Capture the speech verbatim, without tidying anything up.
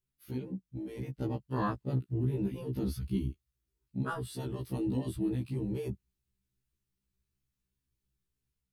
Film میری توقعات پر پوری نہیں اتر سکی۔ میں اس سے لطف اندوز ہونے کی امید